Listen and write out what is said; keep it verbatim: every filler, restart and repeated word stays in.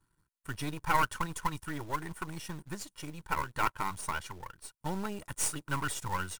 For J D Power twenty twenty-three award information, visit j d power dot com slash awards. Only at Sleep Number stores